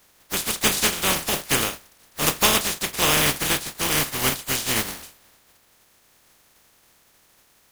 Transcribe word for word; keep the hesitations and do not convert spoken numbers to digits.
This was considered unpopular, and the party's decline in political influence resumed.